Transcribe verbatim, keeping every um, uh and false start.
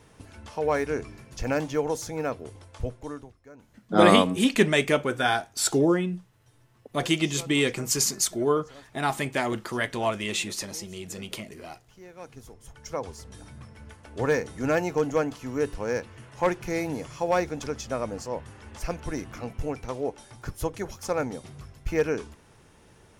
하와이를 재난지역으로 승인하고 복구를 돕기 위한. But um, he he could make up with that scoring. Like he could just be a consistent scorer, and I think that would correct a lot of the issues Tennessee needs, and he can't do that. 피해가 계속 속출하고 있습니다. 올해 유난히 건조한 기후에 더해 허리케인이 하와이 근처를 지나가면서 산불이 강풍을 타고 급속히 확산하며 피해를